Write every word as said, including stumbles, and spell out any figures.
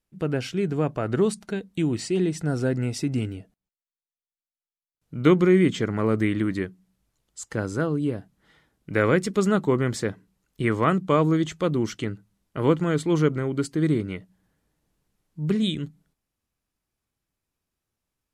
подошли два подростка и уселись на заднее сиденье. «Добрый вечер, молодые люди», — сказал я. «Давайте познакомимся. Иван Павлович Подушкин. Вот мое служебное удостоверение». «Блин!»